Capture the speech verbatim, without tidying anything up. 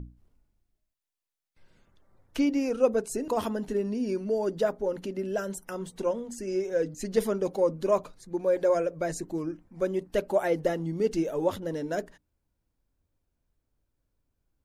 kii di Robertson koo xamante ne nii moo jàppoon kii di Lance Armstrong si si jëfandikoo drogue bu mooy dawal bicycle ba ñu teg ko ay daan yu métti wax na ne nag